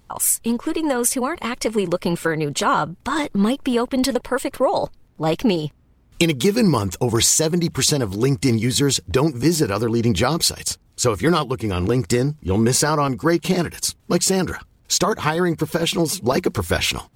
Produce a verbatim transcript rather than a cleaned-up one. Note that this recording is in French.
else, including those who aren't actively looking for a new job, but might be open to the perfect role, like me. In a given month, over seventy percent of LinkedIn users don't visit other leading job sites. So if you're not looking on LinkedIn, you'll miss out on great candidates, like Sandra. Start hiring professionals like a professional.